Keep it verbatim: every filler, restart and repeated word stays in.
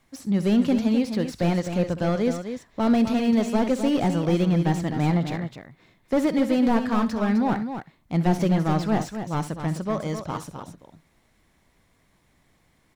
Nuveen continues to expand its capabilities while maintaining its legacy as a leading investment manager. Visit Nuveen dot com to learn more. Investing involves risk. Loss of principal is possible.